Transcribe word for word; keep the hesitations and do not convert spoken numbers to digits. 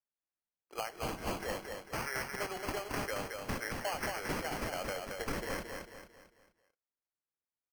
来自黑龙江省绥化市下辖的村县。